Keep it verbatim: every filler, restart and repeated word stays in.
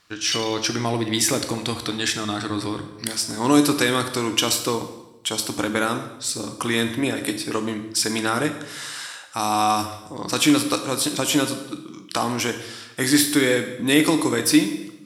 Čo, čo by malo byť výsledkom tohto dnešného nášho rozhovoru? Jasné, ono je to téma, ktorú často, často preberám s klientmi, aj keď robím semináre. A začína to, začína to tam, že existuje niekoľko vecí,